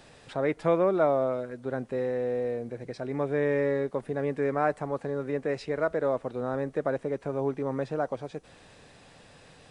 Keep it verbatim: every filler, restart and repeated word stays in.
Sabéis todos, lo, durante desde que salimos de confinamiento y demás, estamos teniendo dientes de sierra, pero afortunadamente parece que estos dos últimos meses la cosa se...